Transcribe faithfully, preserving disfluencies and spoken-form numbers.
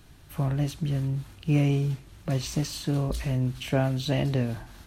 for lesbian, gay, bisexual, and transgender.